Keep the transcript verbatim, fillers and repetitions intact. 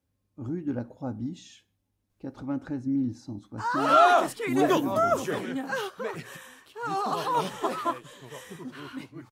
Rue de la Croix-Biche, quatre-vingt-treize mille cent soixante. Ah, qu'est-ce qu'il y a eu?